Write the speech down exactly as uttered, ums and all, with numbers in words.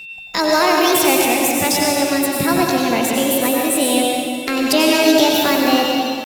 A lot of researchers, especially the ones at public universities like the zoo, uh, generally get funded